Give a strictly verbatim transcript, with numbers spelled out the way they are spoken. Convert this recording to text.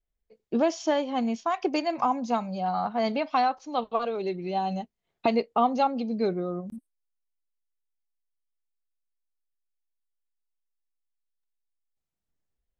Ve şey hani sanki benim amcam ya. Hani benim hayatımda var öyle biri yani. Hani amcam gibi görüyorum.